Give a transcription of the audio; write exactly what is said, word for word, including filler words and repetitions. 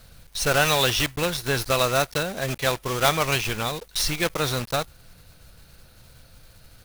seran elegibles des de la data en què el programa regional siga presentat